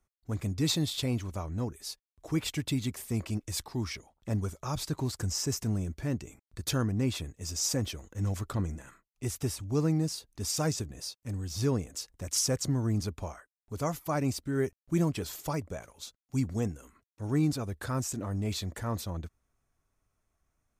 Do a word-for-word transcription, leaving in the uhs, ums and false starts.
When conditions change without notice, quick strategic thinking is crucial, and with obstacles consistently impending, determination is essential in overcoming them. It's this willingness, decisiveness, and resilience that sets Marines apart. With our fighting spirit, we don't just fight battles, we win them. Marines are the constant our nation counts on to